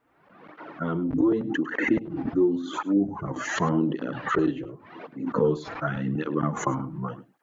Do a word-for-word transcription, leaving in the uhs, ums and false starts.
I'm going to hate those who have found their treasure because I never found mine.